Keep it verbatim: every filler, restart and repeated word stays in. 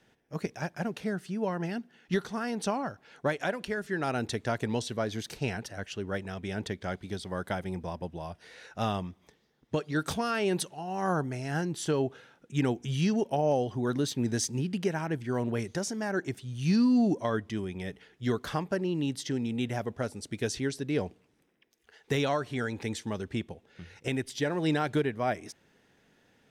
Okay, I, I don't care if you are, man. Your clients are, right? I don't care if you're not on TikTok, and most advisors can't actually right now be on TikTok because of archiving and blah, blah, blah. Um, but your clients are, man. So, you know, you all who are listening to this need to get out of your own way. It doesn't matter if you are doing it. Your company needs to, and you need to have a presence, because here's the deal. They are hearing things from other people, mm-hmm. and it's generally not good advice.